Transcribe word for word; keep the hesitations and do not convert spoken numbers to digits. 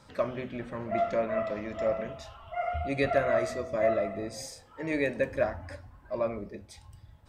completely from BitTorrent or uTorrent. You get an I S O file like this, and you get the crack along with it.